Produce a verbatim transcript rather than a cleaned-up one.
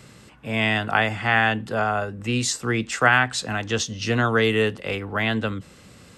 And I had uh, these three tracks, and I just generated a random